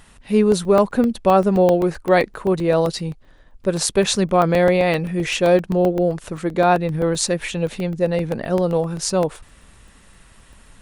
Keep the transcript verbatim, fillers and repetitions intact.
He was welcomed by them all with great cordiality, but especially by Marianne, who showed more warmth of regard in her reception of him than even Eleanor herself.